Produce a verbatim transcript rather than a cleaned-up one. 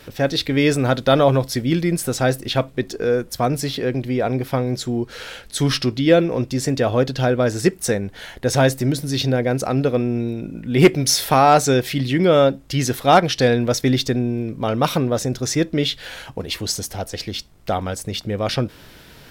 fertig gewesen, hatte dann auch noch Zivildienst. Das heißt, ich habe mit äh, zwanzig irgendwie angefangen zu, zu studieren und die sind ja heute teilweise siebzehn. Das heißt, die müssen sich in einer ganz anderen Lebensphase viel jünger diese Fragen stellen. Was will ich denn mal machen? Was interessiert mich? Und ich wusste es tatsächlich damals nicht. Mir war schon